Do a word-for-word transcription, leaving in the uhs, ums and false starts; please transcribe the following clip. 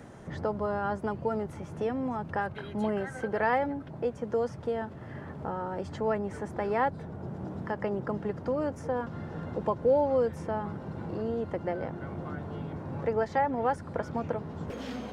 чтобы ознакомиться с тем, как мы собираем эти доски, из чего они состоят, как они комплектуются, упаковываются и так далее. Приглашаем вас к просмотру.